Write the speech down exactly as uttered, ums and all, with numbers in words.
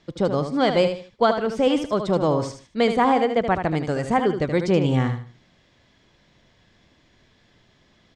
ocho dos nueve, cuatro seis ocho dos. Mensaje del Departamento de Salud de Virginia.